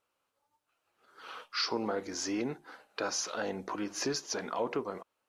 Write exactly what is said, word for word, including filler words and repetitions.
Schon mal gesehen, dass ein Polizist sein Auto beim